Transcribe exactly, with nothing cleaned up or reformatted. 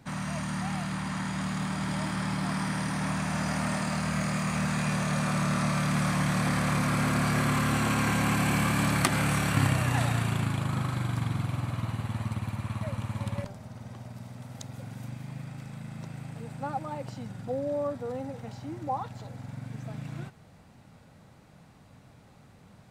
It's not like she's bored or anything, because she's watching.